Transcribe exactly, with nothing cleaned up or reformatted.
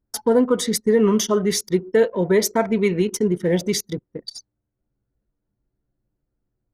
poden consistir en un sol districte o bé estar dividits en diferents districtes.